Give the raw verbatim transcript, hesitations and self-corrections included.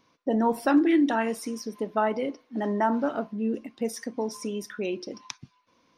The Northumbrian diocese was divided and a number of new episcopal sees created.